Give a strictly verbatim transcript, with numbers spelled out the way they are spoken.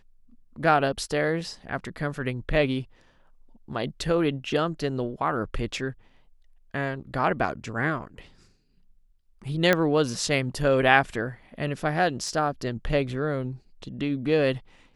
got upstairs after comforting Peggy, my toad had jumped in the water pitcher and got about drowned. He never was the same toad after, and if I hadn't stopped in Peg's room to do good,